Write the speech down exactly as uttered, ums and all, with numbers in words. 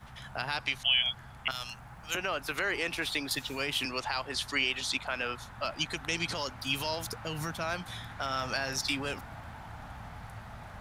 Uh, happy for you. Um, but no, it's a very interesting situation with how his free agency kind of, uh, you could maybe call it devolved over time, um, as he went